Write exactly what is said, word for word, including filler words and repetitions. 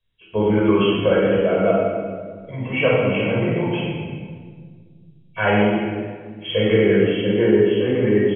z powodu superstada puxa-puxa na minuto. Aí, segredo, segredo, segredo,